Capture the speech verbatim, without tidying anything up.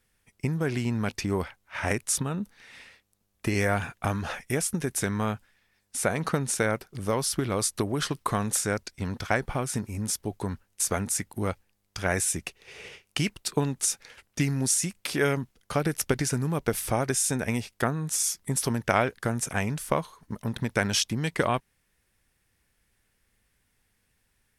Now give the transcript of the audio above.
In Berlin Matteo Heitzmann, der am ersten Dezember sein Konzert Those We Lost the Whistle Concert im Treibhaus in Innsbruck um zwanzig Uhr dreißig gibt. Und die Musik, äh, gerade jetzt bei dieser Nummer bei Fa, das sind eigentlich ganz instrumental, ganz einfach und mit deiner Stimme gearbeitet.